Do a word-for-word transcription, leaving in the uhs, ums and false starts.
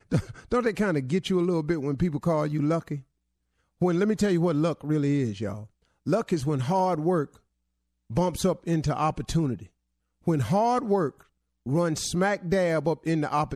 Don't they kind of get you a little bit when people call you lucky? When, let me tell you what luck really is, y'all. Luck is when hard work bumps up into opportunity. When hard work runs smack dab up into opportunity.